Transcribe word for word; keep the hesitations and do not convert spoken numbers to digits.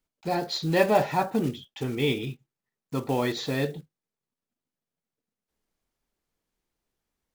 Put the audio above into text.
"That's never happened to me," the boy said.